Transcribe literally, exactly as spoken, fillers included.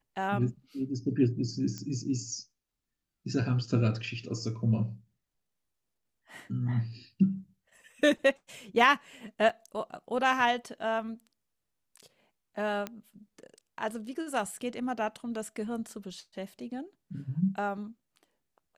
Ähm, das, das, das ist, ist, ist, ist eine Hamsterrad-Geschichte rausgekommen. Mhm. Ja, äh, oder halt, ähm, äh, also wie gesagt, es geht immer darum, das Gehirn zu beschäftigen. Mhm. Ähm,